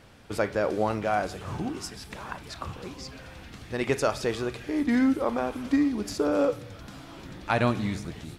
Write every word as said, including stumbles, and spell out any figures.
It was like that one guy. I was like, who is this guy? He's crazy. Then he gets off stage. He's like, hey, dude, I'm Adam D. What's up? I don't use the key.